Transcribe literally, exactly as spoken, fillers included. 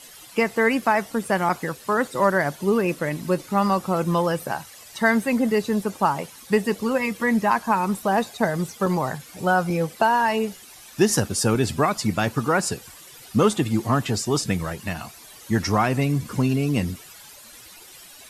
Get thirty-five percent off your first order at Blue Apron with promo code Melissa. Terms and conditions apply. Visit blueapron.com slash terms for more. Love you. Bye. This episode is brought to you by Progressive. Most of you aren't just listening right now. You're driving, cleaning, and